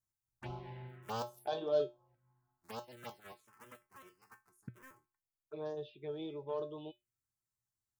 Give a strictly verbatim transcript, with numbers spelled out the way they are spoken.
ايوه ايوه. لكن ما ترشح لك طريقة بس. ماشي جميل، وبرضه ممكن